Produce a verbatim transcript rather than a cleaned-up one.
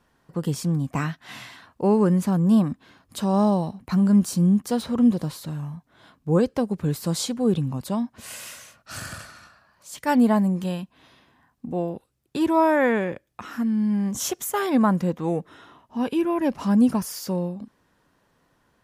하고 계십니다. 오은서님, 저 방금 진짜 소름 돋았어요. 뭐 했다고 벌써 십오 일인 거죠? 하, 시간이라는 게 뭐 일월 한 십사 일만 돼도 아 일월에 반이 갔어.